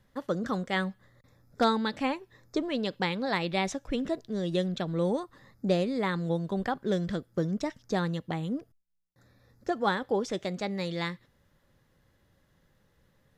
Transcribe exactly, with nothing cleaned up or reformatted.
nó vẫn không cao. Còn mặt khác, chính quyền Nhật Bản lại ra sức khuyến khích người dân trồng lúa để làm nguồn cung cấp lương thực vững chắc cho Nhật Bản. Kết quả của sự cạnh tranh này là